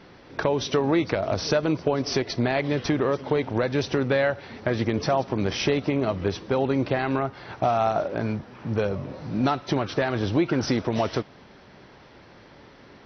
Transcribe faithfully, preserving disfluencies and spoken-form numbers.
Costa Rica, a seven point six magnitude earthquake registered there, as you can tell from the shaking of this building camera, uh, and the not too much damage as we can see from what took